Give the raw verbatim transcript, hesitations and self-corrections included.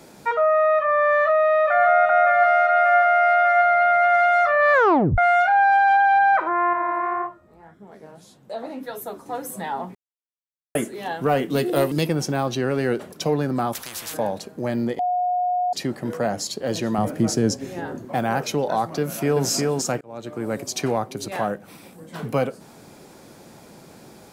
Everything feels so close now. Right, yeah. right. Like uh, making this analogy earlier, totally the mouthpiece's fault. When the too compressed as your mouthpiece is, yeah. an actual octave feels feels psychologically like it's two octaves yeah. apart. But